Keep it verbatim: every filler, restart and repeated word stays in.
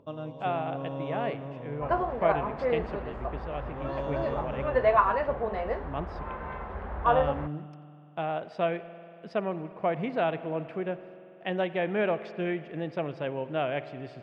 uh, at the age, who I've quoted extensively because I think he tweeted 그런데 내가 안에서 본 애는 months ago. Um, uh, so someone would quote his article on Twitter and they'd go Murdoch stooge, and then someone would say, well, no, actually this is